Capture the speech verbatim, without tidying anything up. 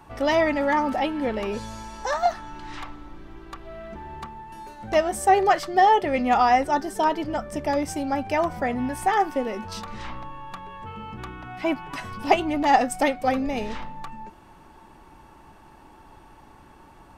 glaring around angrily. Ah! There was so much murder in your eyes, I decided not to go see my girlfriend in the Sand Village. Hey, blame your nerves, don't blame me.